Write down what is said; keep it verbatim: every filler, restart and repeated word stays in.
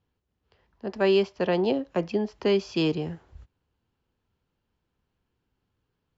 на твоей стороне одиннадцатая серия